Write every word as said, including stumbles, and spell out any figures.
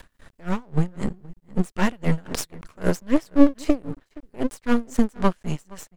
They're all women, in spite of their non-skinned clothes. Nice women, too. Good, strong, sensible faces.